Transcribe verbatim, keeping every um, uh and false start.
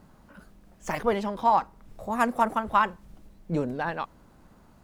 ใส่เข้าไปในช่องคลอดควานควานควานควานหยุ่นได้เนาะ